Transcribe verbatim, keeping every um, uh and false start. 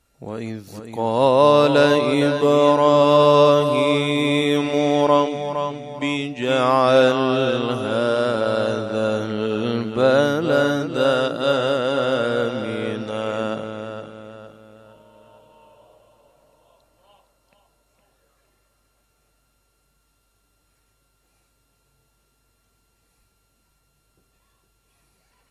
وإذ قال إبراهيم رب اجعل هذا البلد آمنا